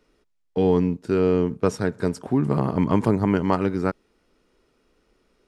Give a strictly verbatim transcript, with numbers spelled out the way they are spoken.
Und äh, was halt ganz cool war, am Anfang haben mir immer alle gesagt,